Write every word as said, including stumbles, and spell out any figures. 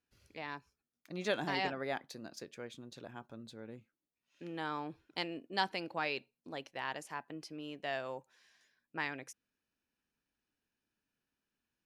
Yeah. And you don't know how I, you're going to react in that situation until it happens, really. No. And nothing quite like that has happened to me, though my own experience.